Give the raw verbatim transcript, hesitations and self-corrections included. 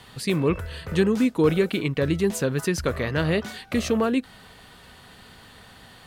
उसी मुल्क जनूबी कोरिया की इंटेलिजेंस सर्विसेज का कहना है कि शुमाली